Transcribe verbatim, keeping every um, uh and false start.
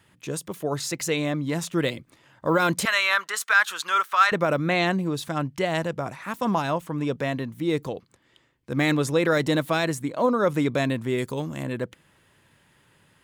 just before six a.m. yesterday. Around ten a.m., dispatch was notified about a man who was found dead about half a mile from the abandoned vehicle. The man was later identified as the owner of the abandoned vehicle, and it appears